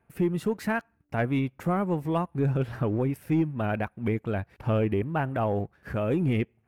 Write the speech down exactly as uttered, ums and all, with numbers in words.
phim xuất sắc. Tại vì travel vlogger là quay phim mà đặc biệt là thời điểm ban đầu khởi nghiệp